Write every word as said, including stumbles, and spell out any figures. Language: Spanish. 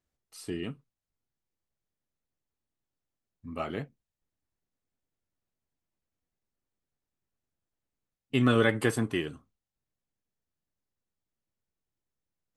Sí, vale. ¿Inmadura en qué sentido?